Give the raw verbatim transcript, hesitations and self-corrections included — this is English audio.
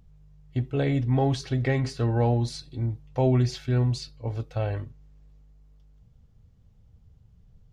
He played mostly gangster roles in police films of the time.